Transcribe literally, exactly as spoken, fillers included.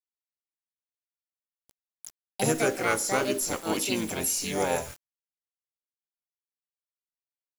Эта красавица очень красивая.